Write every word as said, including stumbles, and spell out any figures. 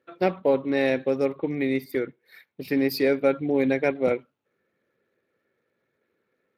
adnabod neb oedd o'r cwmni neithiwr, felly nes i yfed mwy nag arfer.